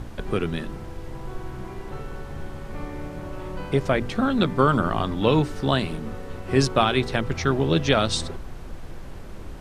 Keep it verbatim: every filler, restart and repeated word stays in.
I put them in. If I turn the burner on low flame, his body temperature will adjust